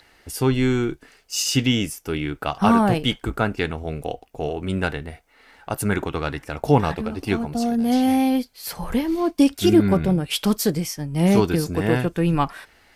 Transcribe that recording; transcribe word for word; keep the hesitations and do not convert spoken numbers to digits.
そういうシリーズというか、はい、あるトピック関係の本をこうみんなでね集めることができたらコーナーとかできるかもしれないし、ね、ね、それもできることの一つですね、うん、そうですね。ということをちょっと今